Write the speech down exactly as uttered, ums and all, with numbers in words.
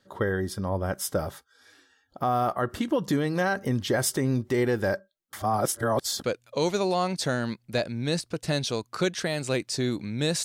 queries and all that stuff. Uh, are people doing that, ingesting data that fast? But over the long term, that missed potential could translate to missed